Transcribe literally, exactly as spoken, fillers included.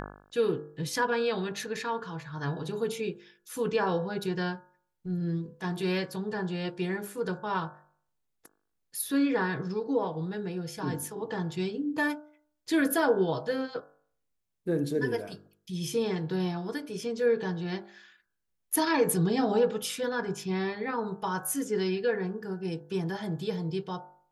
就下半夜我们吃个烧烤啥的，我就会去付掉。我会觉得，嗯，感觉总感觉别人付的话，虽然如果我们没有下一次，我感觉应该就是在我的认知那个底里的。底线，对，我的底线就是感觉再怎么样，我也不缺那点钱，让把自己的一个人格给贬得很低很低，把